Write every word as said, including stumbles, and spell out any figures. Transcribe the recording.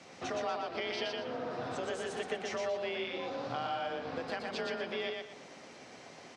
Control application. So this is to control the, uh, the temperature in the vehicle.